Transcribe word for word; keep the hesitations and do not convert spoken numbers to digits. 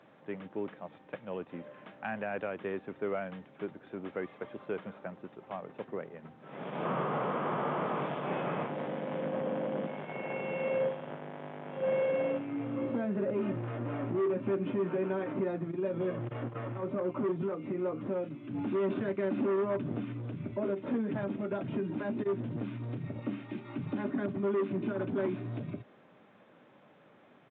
broadcast technologies and add ideas of their own because of the very special circumstances that pirates operate in. Friends at eight, Real F M Tuesday night, till out of eleven. Household crews locked in, locked on. Yeah, Shaggan to Rob. All of Two Ham Productions, massive. Have come from Malik inside the place.